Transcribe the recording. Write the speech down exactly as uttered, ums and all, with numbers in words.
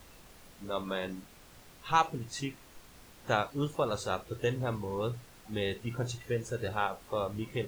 når man har politik, der udfolder sig på den her måde, med de konsekvenser, det har for Michael